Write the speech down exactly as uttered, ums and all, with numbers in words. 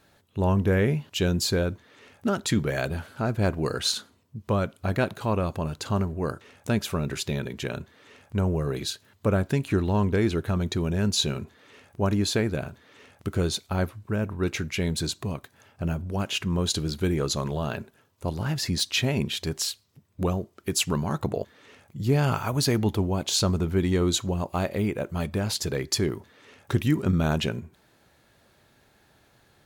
Long day, Jen said. Not too bad. I've had worse. But I got caught up on a ton of work. Thanks for understanding, Jen. No worries. But I think your long days are coming to an end soon. Why do you say that? Because I've read Richard James's book, and I've watched most of his videos online. The lives he's changed, it's, well, it's remarkable. Yeah, I was able to watch some of the videos while I ate at my desk today, too. Could you imagine?